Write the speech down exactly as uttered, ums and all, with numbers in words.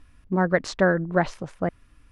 Margaret stirred restlessly.